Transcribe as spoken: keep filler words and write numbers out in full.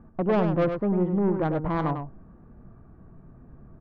Again, those fingers moved on the panel.